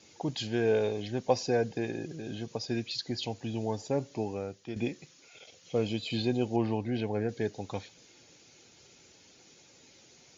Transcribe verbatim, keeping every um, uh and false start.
Écoute, je vais, euh, je vais passer à des, je vais passer à des petites questions plus ou moins simples pour euh, t'aider. Enfin, je suis généreux aujourd'hui, j'aimerais bien payer ton café.